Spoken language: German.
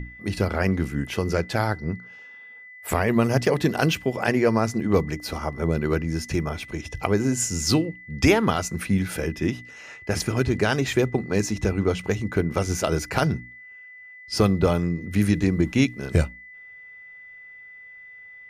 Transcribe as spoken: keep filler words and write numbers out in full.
mich da reingewühlt, schon seit Tagen. Weil man hat ja auch den Anspruch, einigermaßen Überblick zu haben, wenn man über dieses Thema spricht. Aber es ist so dermaßen vielfältig, dass wir heute gar nicht schwerpunktmäßig darüber sprechen können, was es alles kann, sondern wie wir dem begegnen. Ja.